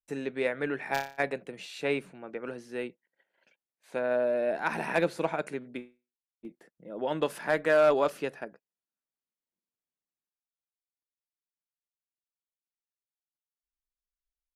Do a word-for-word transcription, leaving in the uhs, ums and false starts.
اللي بيعملوا الحاجة انت مش شايف هما بيعملوها ازاي. فأحلى حاجة بصراحة أكل البيت، يعني وأنضف حاجة وأفيد حاجة.